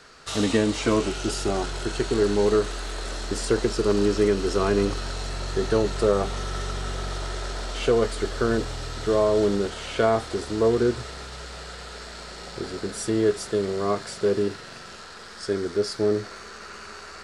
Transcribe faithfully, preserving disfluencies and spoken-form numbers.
And again, show that this uh, particular motor, the circuits that I'm using and designing, they don't uh, show extra current draw when the shaft is loaded. As you can see, it's staying rock steady. Same with this one.